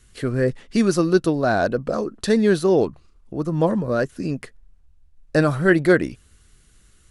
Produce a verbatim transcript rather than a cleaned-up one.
Curé, he was a little lad, about ten years old, with a marmot, I think, and a hurdy-gurdy.